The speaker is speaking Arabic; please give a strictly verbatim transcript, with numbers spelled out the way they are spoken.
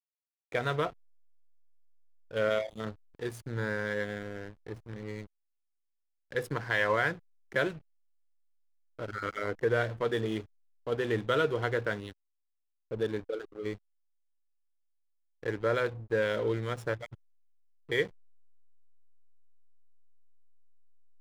كنبة. آه اسم آه اسم ايه؟ اسم حيوان. كلب. آه كده فاضل ايه؟ فاضل البلد وحاجة تانية. فاضل البلد وايه؟ البلد، آه، قول مثلا. ايه؟